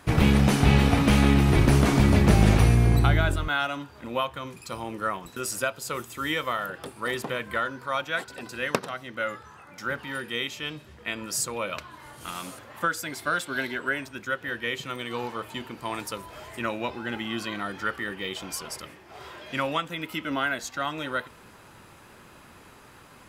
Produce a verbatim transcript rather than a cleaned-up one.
Hi guys, I'm Adam and welcome to Homegrown. This is episode three of our raised bed garden project, and today we're talking about drip irrigation and the soil. Um, first things first, we're going to get right into the drip irrigation. I'm going to go over a few components of you know what we're going to be using in our drip irrigation system. You know, one thing to keep in mind, I strongly recommend